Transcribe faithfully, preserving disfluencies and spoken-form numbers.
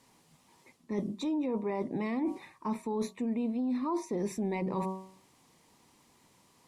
The gingerbread men are forced to live in houses made of